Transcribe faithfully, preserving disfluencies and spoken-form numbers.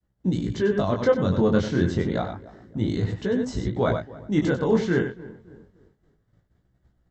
你知道这么多的事情呀？你真奇怪，你这都是……